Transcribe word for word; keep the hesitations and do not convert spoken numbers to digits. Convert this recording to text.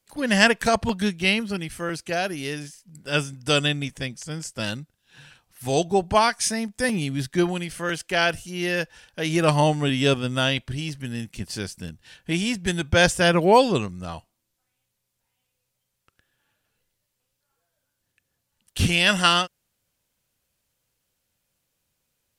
Quinn had a couple good games when he first got. He is, hasn't done anything since then. Vogelbach, same thing. He was good when he first got here. He hit a homer the other night, but he's been inconsistent. He's been the best out of all of them, though. Canha.